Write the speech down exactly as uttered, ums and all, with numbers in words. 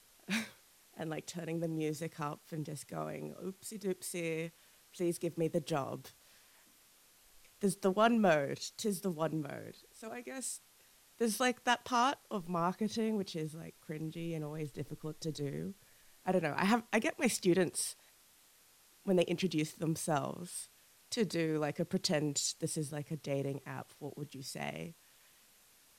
and like turning the music up and just going, oopsie doopsie, please give me the job. There's the one mode, 'tis the one mode. So I guess there's like that part of marketing which is like cringy and always difficult to do. I don't know. I have I get my students when they introduce themselves to do like a pretend this is like a dating app. What would you say?